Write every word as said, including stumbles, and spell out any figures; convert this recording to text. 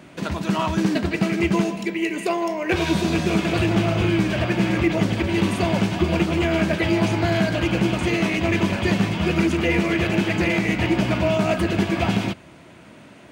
T'as tapé dans la rue, t'as tapé dans le niveau qui gaspillait le sang. Le mot sur le dos, t'as tapé dans la rue, t'as tapé dans le niveau qui gaspillait le sang. Pour les premiers, t'as gagné en chemin, dans les gars marchés, dans les beaux quartiers. Le bleu, c'était, le bleu, le bleu, t'as dit pourquoi pas, t'as tapé plus bas.